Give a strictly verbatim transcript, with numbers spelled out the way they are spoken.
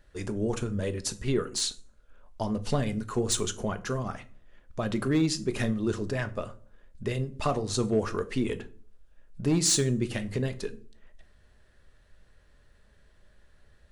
The water made its appearance. On the plain, the course was quite dry. By degrees, it became a little damper. Then puddles of water appeared. These soon became connected.